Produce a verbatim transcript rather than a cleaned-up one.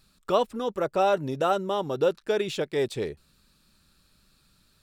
કફનો પ્રકાર નિદાનમાં મદદ કરી શકે છે.